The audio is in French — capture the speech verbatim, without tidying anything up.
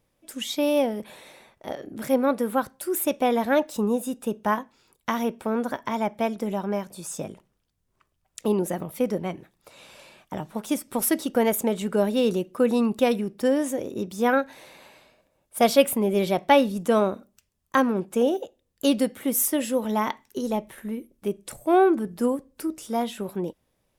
touchée, heu heu, vraiment de voir tous ces pèlerins qui n'hésitaient pas à répondre à l'appel de leur Mère du ciel. Et nous avons fait de même. Alors pour, qui, pour ceux qui connaissent Medjugorje et les collines caillouteuses, eh bien, sachez que ce n'est déjà pas évident à monter. Et de plus, ce jour-là, il a plu des trombes d'eau toute la journée.